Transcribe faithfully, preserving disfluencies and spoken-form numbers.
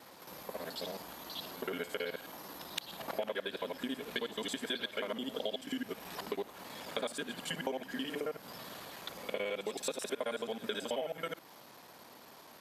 Le faire. On va regarder les trois plus, mais il faut aussi faire la mini en tube. Ça, c'est des tubes en cuivre. Ça, ça se fait par un des ensembles.